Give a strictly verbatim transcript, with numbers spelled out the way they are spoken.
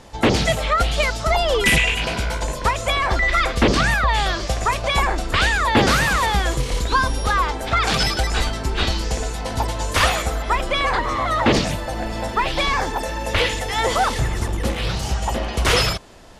Some help here, please! Right there! Ha! Ah! Right there! Ah! Ah! Pulse blast! Ha! Ah! Right there! Ah! Right there! Uh.